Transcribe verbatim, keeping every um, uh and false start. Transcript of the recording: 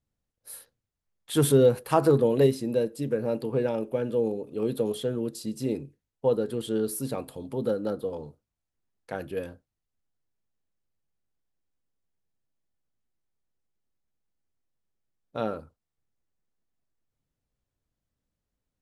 就是他这种类型的，基本上都会让观众有一种身如其境，或者就是思想同步的那种感觉。嗯